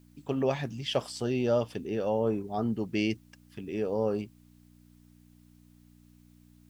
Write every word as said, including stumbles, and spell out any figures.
كل واحد ليه شخصية في الاي اي وعنده بيت في الاي اي.